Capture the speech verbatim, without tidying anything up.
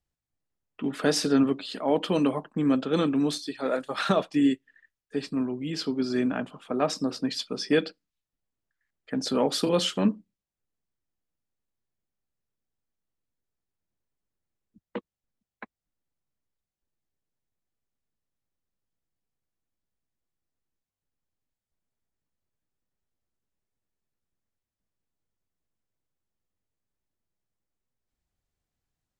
Du fährst ja dann wirklich Auto und da hockt niemand drin und du musst dich halt einfach auf die Technologie so gesehen einfach verlassen, dass nichts passiert. Kennst du auch sowas schon?